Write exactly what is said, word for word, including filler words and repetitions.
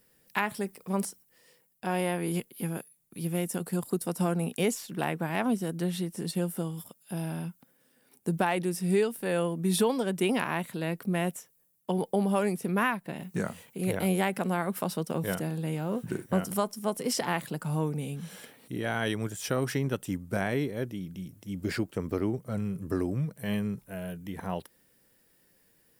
Eigenlijk, want uh, ja, je, je, je weet ook heel goed wat honing is, blijkbaar. Hè? Want er zit dus heel veel... Uh, de bij doet heel veel bijzondere dingen eigenlijk met... Om, om honing te maken. Ja, en, ja. en jij kan daar ook vast wat over ja. vertellen, Leo. De, Want ja. wat, wat is eigenlijk honing? Ja, je moet het zo zien dat die bij, hè, die, die, die bezoekt een, broe, een bloem en uh, die haalt